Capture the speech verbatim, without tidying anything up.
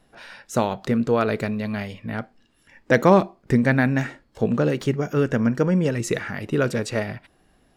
สอบเตรียมตัวอะไรกันยังไงนะครับแต่ก็ถึงกันนั้นนะผมก็เลยคิดว่าเออแต่มันก็ไม่มีอะไรเสียหายที่เราจะแชร์